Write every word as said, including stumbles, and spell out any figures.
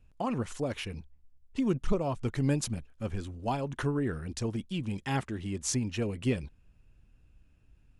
On reflection, he would put off the commencement of his wild career until the evening after he had seen Joe again.